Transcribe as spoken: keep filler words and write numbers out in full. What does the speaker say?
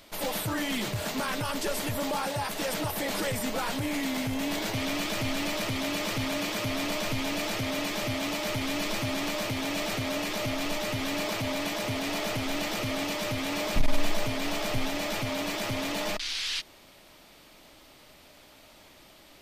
For free, man, I'm just living my life, there's nothing crazy about me.